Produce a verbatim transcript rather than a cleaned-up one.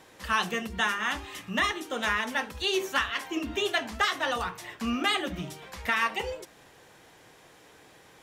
Kaganda, narito na nag-isa at hindi nagdadalawa, Melody Kaganda.